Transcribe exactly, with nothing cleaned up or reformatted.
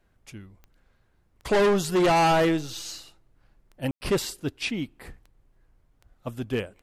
to close the eyes and kiss the cheek of the dead.